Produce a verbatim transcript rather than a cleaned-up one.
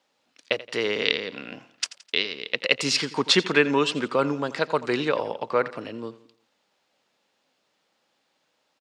at, øh, at, at det skal gå til på den måde, som det gør nu. Man kan godt vælge at, at gøre det på en anden måde.